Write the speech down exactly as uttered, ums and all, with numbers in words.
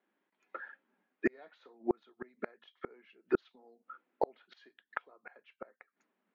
The Axel was a rebadged version of the small Altasit Club hatchback.